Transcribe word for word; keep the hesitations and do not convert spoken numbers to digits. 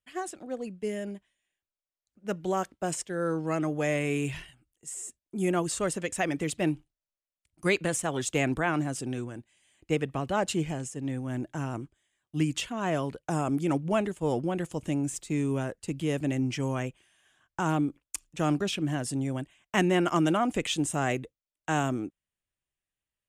hasn't really been the blockbuster runaway, you know, source of excitement. There's been great bestsellers. Dan Brown has a new one. David Baldacci has a new one. Um, Lee Child, um, you know, wonderful, wonderful things to uh, to give and enjoy. Um, John Grisham has a new one. And then on the nonfiction side, um,